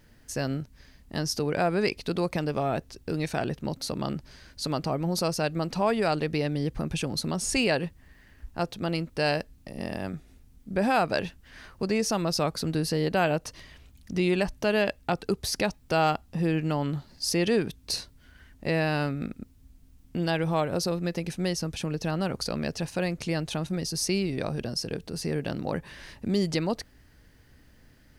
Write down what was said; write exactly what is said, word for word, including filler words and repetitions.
Sen en stor övervikt, och då kan det vara ett ungefärligt mått som man, som man tar. Men hon sa så här, man tar ju aldrig B M I på en person som man ser att man inte eh, behöver. Och det är samma sak som du säger där, att det är ju lättare att uppskatta hur någon ser ut eh, när du har, alltså om jag tänker för mig som personlig tränare också, om jag träffar en klient framför mig så ser ju jag hur den ser ut och ser hur den mår. Midjemått